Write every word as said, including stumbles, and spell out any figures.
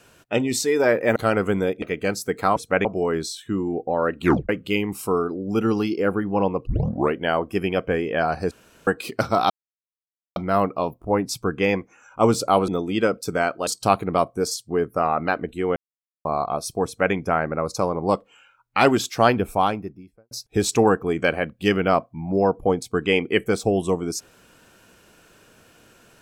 And you say that and kind of in the like, against the Cowboys, who are a game for literally everyone on the planet right now, giving up a uh, historic uh, amount of points per game. I was I was in the lead up to that, like talking about this with uh, Matt McEwen, uh, uh, Sports Betting Dime, and I was telling him, look, I was trying to find a defense historically that had given up more points per game if this holds over this.